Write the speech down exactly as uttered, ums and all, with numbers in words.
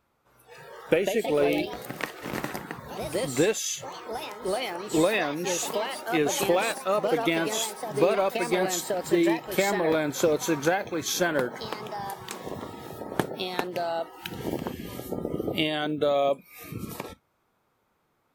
Basically, this, this lens, lens is flat up, is flat up against, against, against butt up against lens, so the exactly camera centered. lens, so it's exactly centered. And uh, and uh, and uh,